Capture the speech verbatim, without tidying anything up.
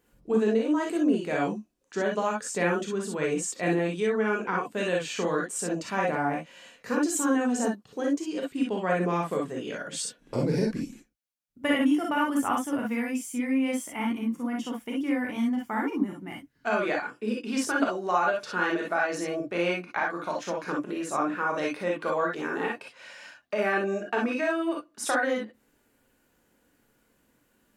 With a name like Amigo, dreadlocks down to his waist, and a year-round outfit of shorts and tie-dye, Contisano has had plenty of people write him off over the years. I'm a hippie. But Amigo Bob was also a very serious and influential figure in the farming movement. Oh, yeah. He, he spent a lot of time advising big agricultural companies on how they could go organic. And Amigo started